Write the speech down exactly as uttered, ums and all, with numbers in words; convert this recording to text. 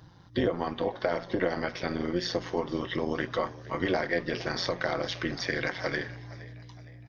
Diamant Oktáv türelmetlenül visszafordult Lórika, a világ egyetlen szakállas pincére felé.